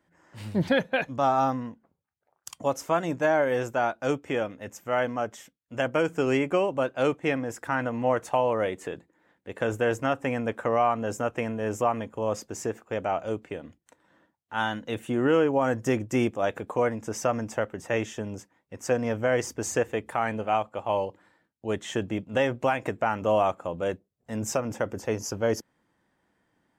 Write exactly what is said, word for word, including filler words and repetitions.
But um, what's funny there is that opium, it's very much, they're both illegal, but opium is kind of more tolerated because there's nothing in the Quran, there's nothing in the Islamic law specifically about opium. And if you really want to dig deep, like according to some interpretations, it's only a very specific kind of alcohol, which should be, they've blanket banned all alcohol, but in some interpretations, it's a very